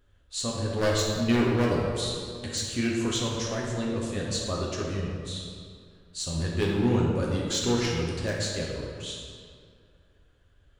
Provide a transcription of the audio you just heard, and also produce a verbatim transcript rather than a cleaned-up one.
Some had left near brothers, executed for some trifling offense by the tribunes. Some had been ruined by the extortion of the tax gatherers.